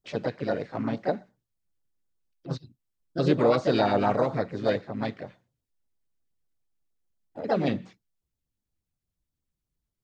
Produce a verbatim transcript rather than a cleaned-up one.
chata que la de Jamaica. No sé, no sé si probaste la, la roja, que es la de Jamaica. Exactamente.